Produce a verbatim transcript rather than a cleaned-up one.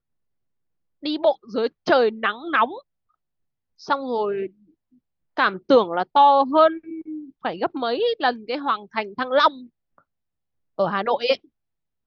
đi bộ dưới trời nắng nóng, xong rồi cảm tưởng là to hơn phải gấp mấy lần cái Hoàng thành Thăng Long ở Hà Nội ấy.